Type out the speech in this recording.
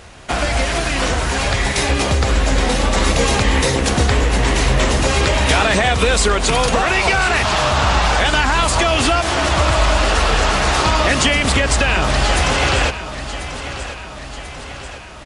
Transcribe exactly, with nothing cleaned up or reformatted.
Gotta have this or it's over. And he got it! And the house goes up. And James gets down.